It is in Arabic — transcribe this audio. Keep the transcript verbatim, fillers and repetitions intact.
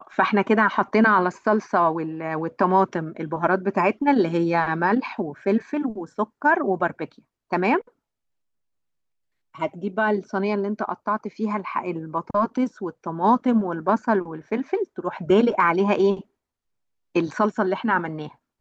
فاحنا كده حطينا على الصلصة وال- والطماطم البهارات بتاعتنا اللي هي ملح وفلفل وسكر وباربيكيا. تمام. هتجيب بقى الصينية اللي انت قطعت فيها الح- البطاطس والطماطم والبصل والفلفل، تروح دالق عليها ايه؟ الصلصة اللي احنا عملناها.